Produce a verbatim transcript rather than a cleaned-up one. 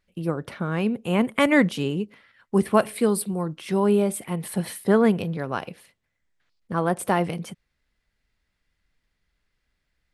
your time and energy with what feels more joyous and fulfilling in your life. Now let's dive into